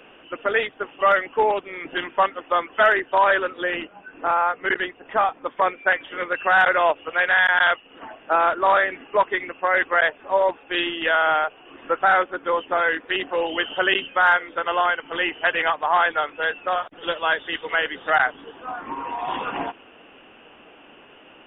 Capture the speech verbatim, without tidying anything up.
The police have thrown cordons in front of them very violently, uh, moving to cut the front section of the crowd off, and they now have uh, lines blocking the progress of the uh, the thousand or so people with police vans and a line of police heading up behind them, so it starts to look like people may be trapped.